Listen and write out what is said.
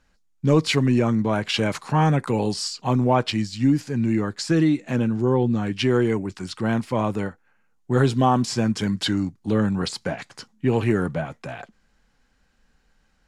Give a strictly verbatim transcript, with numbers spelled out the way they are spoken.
Notes from a Young Black chef chronicles Onwuachi's youth in New York City and in rural Nigeria with his grandfather, where his mom sent him to learn respect. You'll hear about that.